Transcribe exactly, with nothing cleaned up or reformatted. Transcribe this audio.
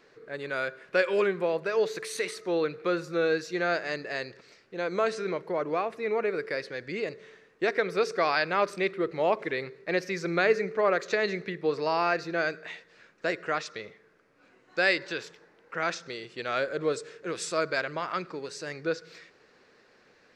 And, you know, they're all involved. They're all successful in business, you know, and, and you know, most of them are quite wealthy and whatever the case may be. And here comes this guy, and now it's network marketing, and it's these amazing products changing people's lives, you know, and they crushed me. They just crushed me, you know. It was, it was so bad. And my uncle was saying this.